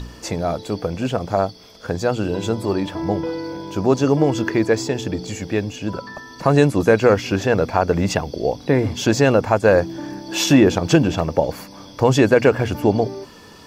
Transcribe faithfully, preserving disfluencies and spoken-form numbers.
情啊，就本质上它很像是人生做的一场梦嘛，只不过这个梦是可以在现实里继续编织的。汤显祖在这儿实现了他的理想国，对，实现了他在事业上、政治上的抱负，同时也在这儿开始做梦。